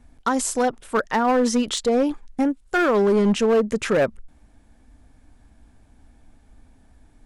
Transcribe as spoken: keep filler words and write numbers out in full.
I slept for hours each day and thoroughly enjoyed the trip.